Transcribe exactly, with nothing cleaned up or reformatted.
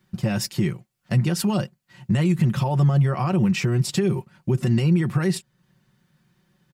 Cast Q. And guess what? Now you can call them on your auto insurance too with the Name Your Price